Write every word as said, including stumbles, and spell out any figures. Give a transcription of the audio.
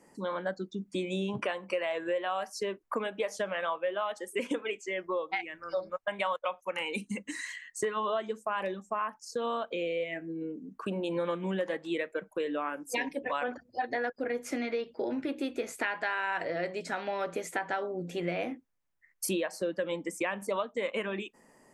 Mi ha mandato tutti i link, anche lei, veloce, come piace a me, no? Veloce, semplice, boh, via, non, non andiamo troppo nei... Se lo voglio fare lo faccio e um, quindi non ho nulla da dire per quello, anzi. E anche per guarda. quanto riguarda la correzione dei compiti, ti è stata, eh, diciamo, ti è stata utile? Sì, assolutamente sì, anzi a volte ero lì